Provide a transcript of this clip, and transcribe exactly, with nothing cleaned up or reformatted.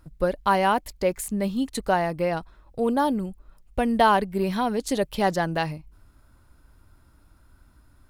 ਉੱਪਰ ਆਯਾਤ ਟੈਕਸ ਨਹੀਂ ਚੁਕਾਇਆ ਗਿਆ, ਉਨ੍ਹਾਂ ਨੂੰ ਭੰਡਾਰ ਗ੍ਰਹਿਆਂ ਵਿੱਚ ਰੱਖਿਆ ਜਾਂਦਾ ਹੈ।